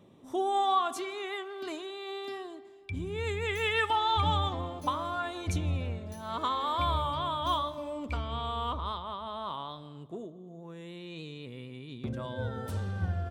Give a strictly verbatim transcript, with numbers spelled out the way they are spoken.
火金陵，欲望百将当归州。